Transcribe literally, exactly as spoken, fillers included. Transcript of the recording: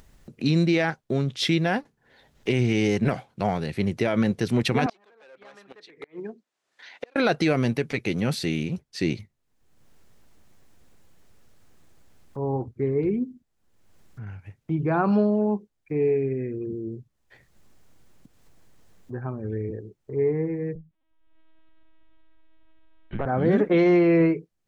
India, un China, eh, no, no, definitivamente es mucho más chico, pero no es muy chico. Pequeño. Es relativamente pequeño, sí, sí. Ok. A ver. Digamos que, déjame ver. eh, para ver, Ujú. eh,